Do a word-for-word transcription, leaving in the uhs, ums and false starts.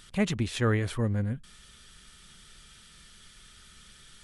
Can't you be serious for a minute?